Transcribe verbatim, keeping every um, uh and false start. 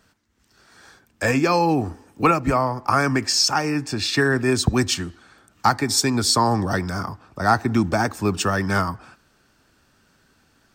Hey, yo, what up, y'all? I am excited to share this with you. I could sing a song right now. Like I could do backflips right now.